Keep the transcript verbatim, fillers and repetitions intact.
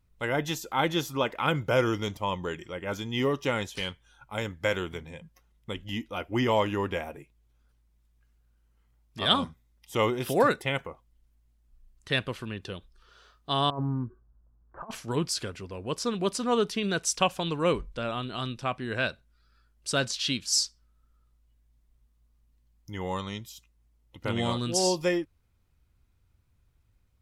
Like, I just, I just, like, I'm better than Tom Brady. Like, as a New York Giants fan, I am better than him. Like, you, like, we are your daddy. Yeah. Um, so it's for it. Tampa. Tampa for me, too. Um, tough road schedule, though. What's an, what's another team that's tough on the road, that on, on top of your head, besides Chiefs? New Orleans. Depending New Orleans. On, well, they...